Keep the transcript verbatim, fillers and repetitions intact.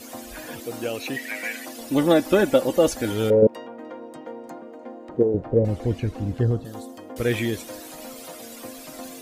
Od ďalších. Možno aj to je tá otázka, že to priamo početím tehotenstva prežije